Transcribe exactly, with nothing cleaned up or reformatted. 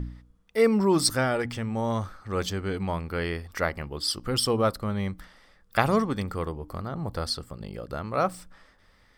امروز قراره که ما راجع به مانگای دراگون بال سوپر صحبت کنیم. قرار بود این کارو بکنم، متاسفانه یادم رفت.